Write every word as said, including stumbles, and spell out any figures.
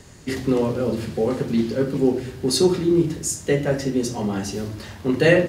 noch oder verborgen bleibt. Jemand, der so kleine Details sieht wie ein Ameisen. Und der